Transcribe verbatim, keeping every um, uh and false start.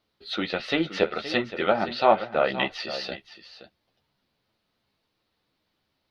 suisa seitse protsenti vähem saasteaineid sisse.